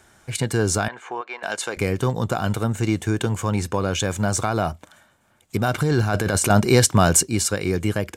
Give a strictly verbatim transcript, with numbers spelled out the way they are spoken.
bezeichnete sein Vorgehen als Vergeltung unter anderem für die Tötung von Hisbollah-Chef Nasrallah. Im April hatte das Land erstmals Israel direkt